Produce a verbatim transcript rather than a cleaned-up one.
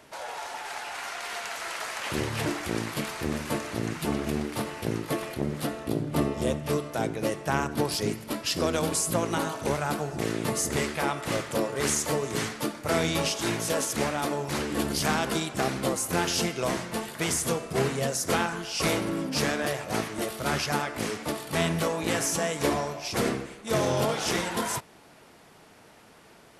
Je tu takhle tábořit, škodou sto na Oravu, spěkám, proto riskuji, projíždím přes Moravu, řádí tam to strašidlo, vystupuje z Vášin, žere hlavně Pražáky, jmenuje se Jožin, Jožin.